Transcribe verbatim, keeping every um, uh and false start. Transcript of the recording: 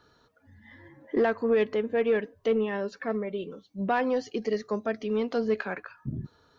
La cubierta inferior tenía dos camerinos, baños y tres compartimientos de carga.